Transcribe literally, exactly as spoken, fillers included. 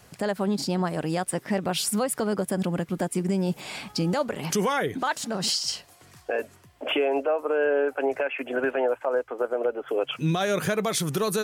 Telefonicznie major Jacek Herbasz z Wojskowego Centrum Rekrutacji w Gdyni. Dzień dobry. Czuwaj! Baczność! Dzień dobry Pani Kasiu, dzień dobry Panie Rafale, pozdrawiam radiosłuchaczy. Major Herbasz w drodze